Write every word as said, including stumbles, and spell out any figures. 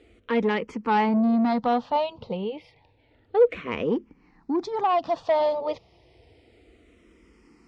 I'd like to buy a new mobile phone, please. OK. Would you like a phone with